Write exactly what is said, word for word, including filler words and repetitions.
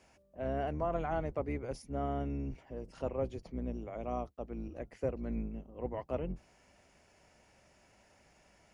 أنمار العاني طبيب أسنان، تخرجت من العراق قبل أكثر من ربع قرن.